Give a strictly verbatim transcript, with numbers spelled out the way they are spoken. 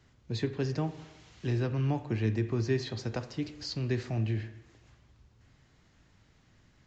Monsieur le président, les amendements que j'ai déposés sur cet article sont défendus.